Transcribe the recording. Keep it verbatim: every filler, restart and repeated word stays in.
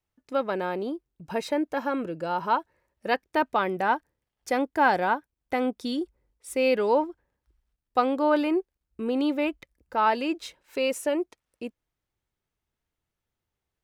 वनानि, भषन्तः मृगाः, रक्तपाण्डा, चङ्कारा, टङ्की, Serov, pangolin, मिनिवेट्, kalij pheasant